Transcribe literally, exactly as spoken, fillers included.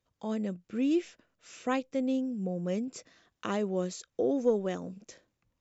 on a brief frightening moment I was overwhelmed